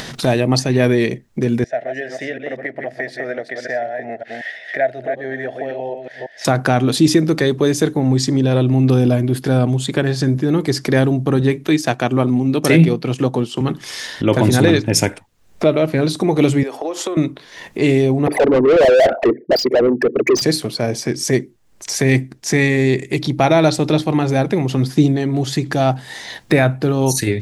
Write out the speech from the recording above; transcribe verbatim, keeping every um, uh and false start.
O sea, ya más allá de, del desarrollo en sí, el propio proceso de lo que sea, como crear tu propio videojuego, sacarlo. Sí, siento que ahí puede ser como muy similar al mundo de la industria de la música en ese sentido, ¿no? Que es crear un proyecto y sacarlo al mundo para que Sí, otros lo consuman. lo Que al final consuman, es, exacto. claro, al final es como que los videojuegos son eh, una forma nueva de arte, básicamente, porque es eso, o sea, se, se, se, se equipara a las otras formas de arte, como son cine, música, teatro, Sí,